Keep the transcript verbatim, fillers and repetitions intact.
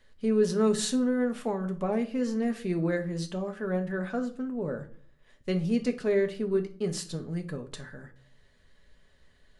He was no sooner informed by his nephew where his daughter and her husband were, than he declared he would instantly go to her.